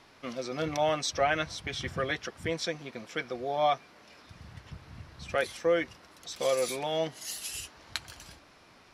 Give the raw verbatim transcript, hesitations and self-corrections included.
There's an inline strainer, especially for electric fencing. You can thread the wire straight through, slide it along,